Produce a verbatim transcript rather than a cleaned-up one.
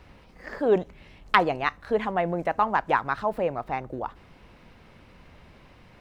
คืออ่ะอย่างเงี้ยคือทำไมมึงจะต้องแบบอยากมาเข้าเฟรมกับแฟนกูอะ